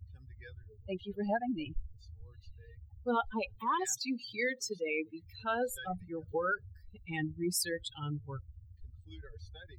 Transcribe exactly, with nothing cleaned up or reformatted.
come together to Thank you for having me. This Lord's Day. Well, I asked you here today because of your work and research on work. Conclude our study